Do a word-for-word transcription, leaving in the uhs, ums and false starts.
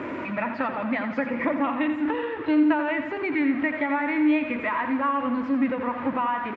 in braccio alla Fabiana, non so che cosa avesse pensato, e sono i a chiamare i miei che arrivarono subito preoccupati.